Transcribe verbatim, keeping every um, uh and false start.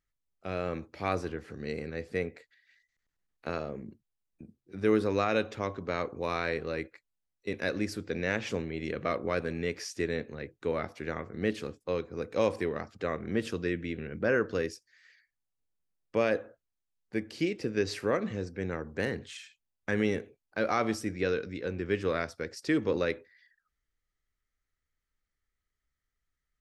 um, positive for me. And I think um, there was a lot of talk about why, like, it, at least with the national media, about why the Knicks didn't like go after Donovan Mitchell. If, oh, like, oh, if they were after Donovan Mitchell, they'd be even in a better place. But the key to this run has been our bench. I mean, obviously the other the individual aspects too, but like